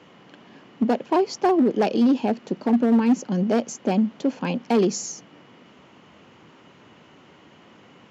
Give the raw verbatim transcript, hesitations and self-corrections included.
But Five Star would likely have to compromise on that stand to find Alice.